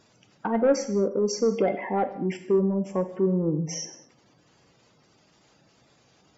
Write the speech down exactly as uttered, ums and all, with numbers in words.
Others will also get help with payment for tunings.